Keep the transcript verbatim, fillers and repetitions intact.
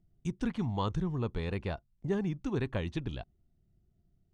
ഇത്രയ്ക്ക് മധുരമുള്ള പേരയ്ക്ക ഞാൻ ഇതുവരെ കഴിച്ചിട്ടില്ല!